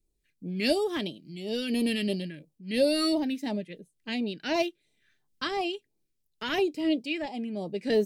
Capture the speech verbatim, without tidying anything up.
No honey. No, no, no, no, no, no, no. No honey sandwiches. I mean, I, I, I don't do that anymore because